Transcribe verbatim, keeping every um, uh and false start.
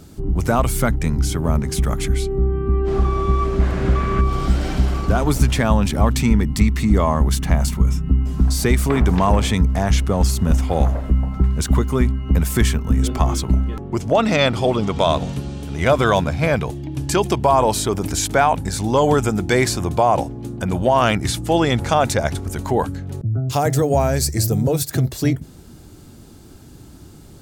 without affecting surrounding structures. That was the challenge our team at D P R was tasked with, safely demolishing Ashbel Smith Hall as quickly and efficiently as possible. With one hand holding the bottle and the other on the handle, tilt the bottle so that the spout is lower than the base of the bottle and the wine is fully in contact with the cork. HydroWise is the most complete